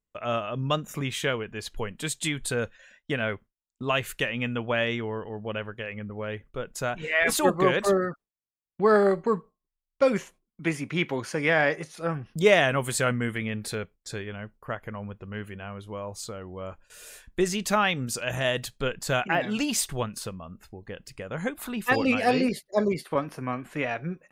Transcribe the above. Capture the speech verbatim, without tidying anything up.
uh, a monthly show at this point, just due to, you know, life getting in the way or or whatever getting in the way. But uh, yeah, it's all we're, good. We're, we're we're both busy people, so yeah, it's um yeah, and obviously I'm moving into to you know cracking on with the movie now as well. So uh, busy times ahead, but uh, yeah. at least once a month we'll get together. Hopefully fortnightly. At least, at least at least once a month. Yeah,